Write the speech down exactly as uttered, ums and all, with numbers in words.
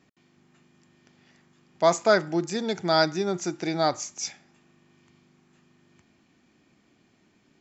Поставь будильник на одиннадцать тринадцать.